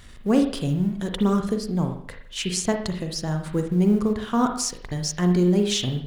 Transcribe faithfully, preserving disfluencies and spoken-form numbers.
Waking at Martha's knock, she said to herself with mingled heartsickness and elation,